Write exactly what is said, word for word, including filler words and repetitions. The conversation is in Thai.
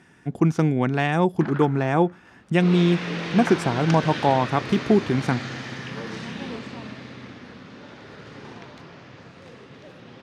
คุณสงวนแล้วคุณอุดมแล้วยังมีนักศึกษามทก.ครับที่พูดถึงสัง